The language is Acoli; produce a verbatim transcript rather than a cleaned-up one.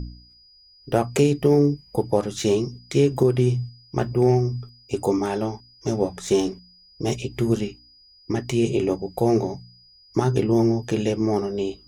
Dok ki tung kupoto ceng tye godi madwong i kumalo me wok ceng me Ituri ma tye i lobo Congo ma kilwongo ki leb munu ni